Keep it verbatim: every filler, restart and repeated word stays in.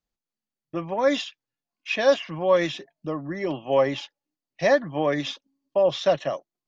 The voice, chest voice, the real voice, head voice, falsetto.